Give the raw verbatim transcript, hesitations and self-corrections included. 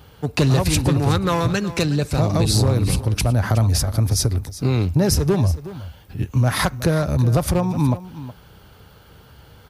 مكلفين بالمهمه ومن كلفهم بالمهمه. باش نقول لك معناها حرام يسعى، خلينا نفسر لك. الناس هذوما ما حكى ظفرهم